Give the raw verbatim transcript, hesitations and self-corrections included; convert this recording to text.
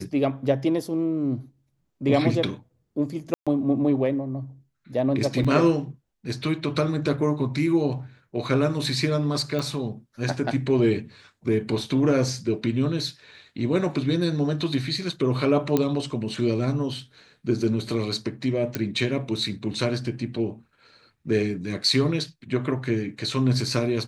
digamos, ya tienes un, Un digamos, ya filtro. un filtro muy, muy, muy bueno, ¿no? Ya no entra cualquier. Estimado, estoy totalmente de acuerdo contigo. Ojalá nos hicieran más caso a este tipo de, de posturas, de opiniones. Y bueno, pues vienen momentos difíciles, pero ojalá podamos como ciudadanos, desde nuestra respectiva trinchera, pues impulsar este tipo de, de acciones. Yo creo que, que son necesarias